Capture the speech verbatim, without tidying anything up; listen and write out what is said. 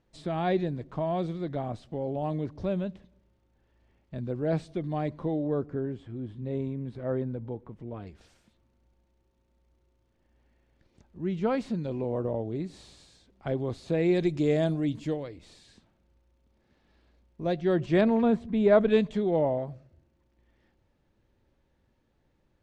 side in the cause of the gospel, along with Clement and the rest of my co-workers whose names are in the book of life. Rejoice in the Lord always. I will say it again, rejoice. Let your gentleness be evident to all.